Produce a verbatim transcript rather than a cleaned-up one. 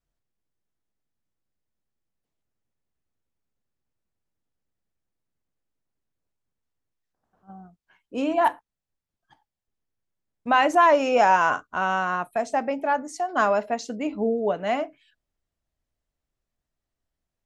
Ah. E, a- mas aí a, a festa é bem tradicional, é festa de rua, né?